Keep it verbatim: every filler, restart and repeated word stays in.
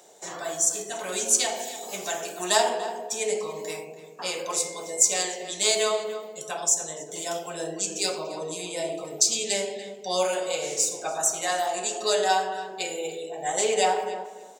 del país. Y esta provincia en particular tiene con qué, eh, por su potencial minero. Estamos en el triángulo del litio con Bolivia y con Chile, por eh, su capacidad agrícola, eh, ganadera,